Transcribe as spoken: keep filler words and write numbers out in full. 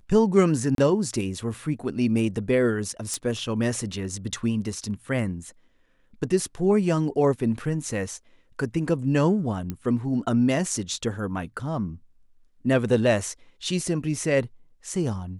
Pilgrims in those days were frequently made the bearers of special messages between distant friends, but this poor young orphan princess could think of no one from whom a message to her might come. Nevertheless, she simply said, "Say on."